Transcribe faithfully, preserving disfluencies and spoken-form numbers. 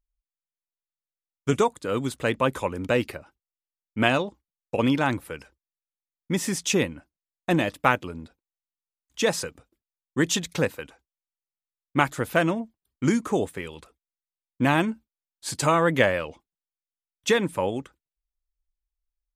The Doctor was played by Colin Baker. Mel, Bonnie Langford. Missus Chin, Annette Badland. Jessup, Richard Clifford. Matra Fennel, Lou Caulfield. Nan, Satara Gale. Genfold,